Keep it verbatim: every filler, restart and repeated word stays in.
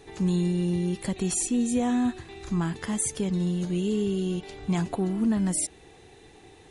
ny katesizy a mahakasika ny hoe ny ankohonana